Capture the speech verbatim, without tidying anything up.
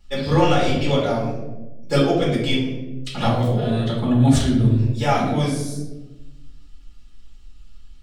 Emperor A D wata they'll open the game and atakuwa na more freedom. Yeah, because